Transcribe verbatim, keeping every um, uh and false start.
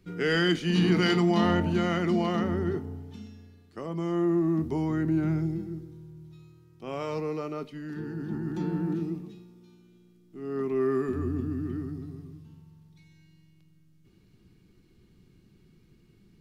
Et j'irai loin, bien loin, comme un bohémien, par la nature, heureux.